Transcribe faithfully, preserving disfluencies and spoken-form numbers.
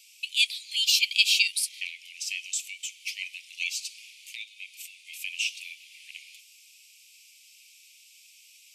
inhalation issues. Yeah, I want to say those folks were treated and released probably before we finished uh, what we were doing.